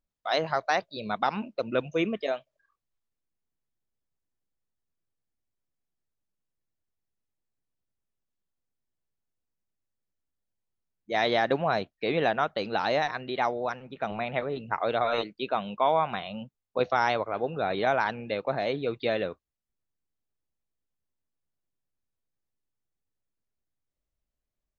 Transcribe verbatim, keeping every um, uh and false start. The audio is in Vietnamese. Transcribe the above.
phải thao tác gì mà bấm tùm lum phím hết trơn. Dạ dạ đúng rồi, kiểu như là nó tiện lợi á, anh đi đâu anh chỉ cần mang theo cái điện thoại thôi, chỉ cần có mạng wifi hoặc là bốn g gì đó là anh đều có thể vô chơi được.